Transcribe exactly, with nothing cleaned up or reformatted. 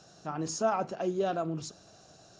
يعني ساعة أيام